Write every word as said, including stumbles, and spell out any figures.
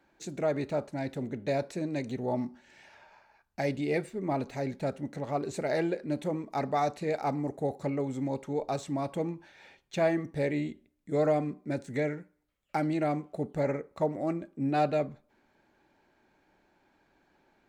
ስድራ ቤታት ናይቶም ግዳያት ነጊርዎም አይ ዲ ኤፍ ማለት ኃይልታት ምክልኻል እስራኤል ነቶም አርባዕተ ኣብ ምርኮ ከለው ዝሞቱ ኣስማቶም ቻይም ፔሪ ዮራም መትገር አሚራም ኮፐር ከምኦን ናዳብ